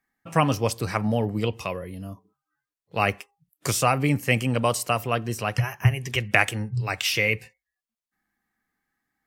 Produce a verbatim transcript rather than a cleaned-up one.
promise was to have more willpower, you know, like, because I've been thinking about stuff like this, like I, I need to get back in like shape.